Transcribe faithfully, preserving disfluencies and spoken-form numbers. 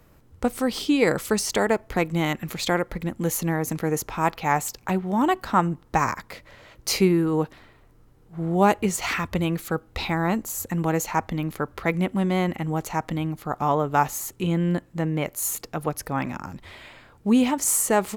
But for here, for Startup Pregnant and for Startup Pregnant listeners and for this podcast, I want to come back to what is happening for parents and what is happening for pregnant women and what's happening for all of us in the midst of what's going on. We have several